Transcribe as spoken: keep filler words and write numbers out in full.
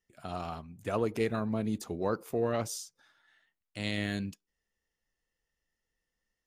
um, delegate our money to work for us. And